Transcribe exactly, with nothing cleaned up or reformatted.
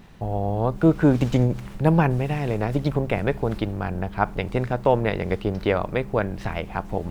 อ๋อก็คือจริงๆน้ำมันไม่ได้เลยนะจริงๆคนแก่ไม่ควรกินมันนะครับอย่างเช่นข้าวต้มเนี่ยอย่างกระเทียมเจียวไม่ควรใส่ครับผม